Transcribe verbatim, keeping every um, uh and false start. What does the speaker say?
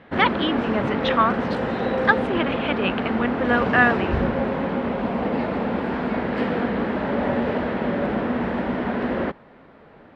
That evening, as it chanced, Elsie had a headache and went below early.